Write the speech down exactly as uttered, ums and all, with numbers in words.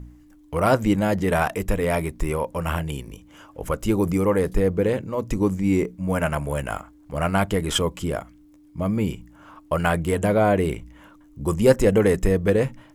Ũrathiĩ na njĩra ĩtarĩ ya gĩtĩo ona hanini. Ũbatiĩ gũthiĩ ũrorete mbere no ti gũthiĩ mwena na mwena. Mwana nake agĩcokia, mami, ona ngĩendaga rĩ, ngũthiĩ atĩa ndorete mbere